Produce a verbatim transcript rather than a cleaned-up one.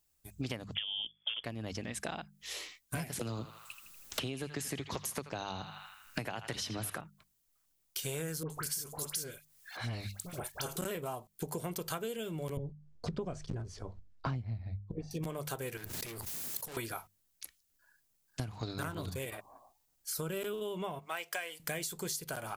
みたいなことをかねないじゃないですか。なんかその継続するコツとかなんかあったりしますか？継続するコツ、はい、例えば僕本当食べるものことが好きなんですよ。はいはいはい。美味しいものを食べるっていう行為が。なるほどなるほど。なのでそれをまあ毎回外食してたら